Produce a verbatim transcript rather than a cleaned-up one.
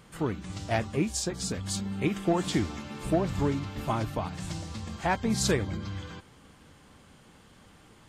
free at eight six six, eight four two, four three five five. Happy sailing.